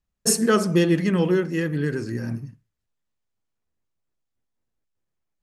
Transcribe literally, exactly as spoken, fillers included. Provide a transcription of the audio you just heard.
Biraz belirgin oluyor diyebiliriz yani.